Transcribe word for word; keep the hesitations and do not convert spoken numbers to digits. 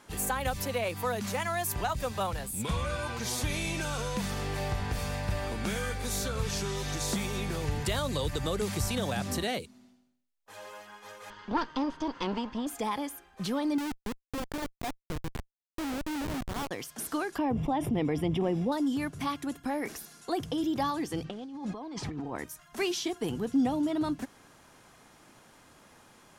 Sign up today for a generous welcome bonus. Moto Casino, America's social casino. Download the Moto Casino app today. Want instant M V P status? Join the new Scorecard Plus members enjoy one year packed with perks, like eighty dollars in annual bonus rewards, free shipping with no minimum purchase.